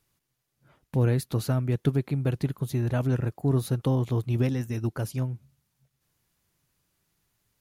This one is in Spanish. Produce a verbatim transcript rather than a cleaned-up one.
Por esto Zambia tuvo que invertir considerables recursos en todos los niveles de educación.